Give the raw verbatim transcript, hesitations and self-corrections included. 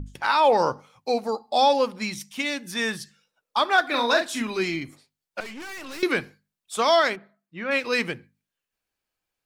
power over all of these kids is, I'm not going to let you leave. Uh, you ain't leaving. Sorry, you ain't leaving.